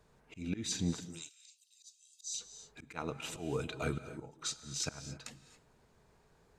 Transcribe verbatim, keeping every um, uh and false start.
He loosened the rein, who galloped forward over the rocks and sand.